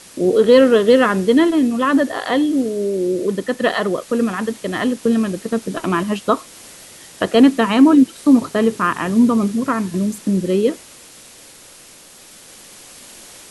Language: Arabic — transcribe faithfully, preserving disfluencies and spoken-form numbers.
وغير غير عندنا لانه العدد اقل والدكاتره اروق، كل ما العدد كان اقل كل ما الدكاتره بتبقى ما لهاش ضغط، فكان التعامل نفسه مختلف عن علوم دمنهور عن علوم اسكندريه.